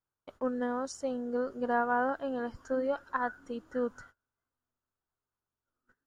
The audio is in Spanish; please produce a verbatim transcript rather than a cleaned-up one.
Un nuevo single grabado en el estudio Attitude.